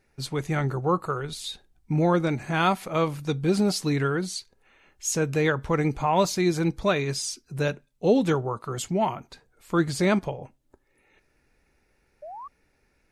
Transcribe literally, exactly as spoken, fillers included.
with younger workers, more than half of the business leaders said they are putting policies in place that older workers want. For example,